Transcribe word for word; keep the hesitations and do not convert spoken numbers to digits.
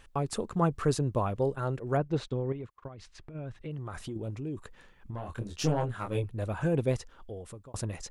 I took my prison Bible and read the story of Christ's birth in Matthew and Luke, Mark and John having never heard of it or forgotten it.